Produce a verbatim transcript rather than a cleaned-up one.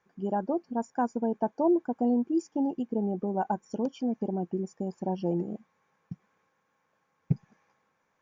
Геродот рассказывает о том, как Олимпийскими играми было отсрочено Фермопильское сражение.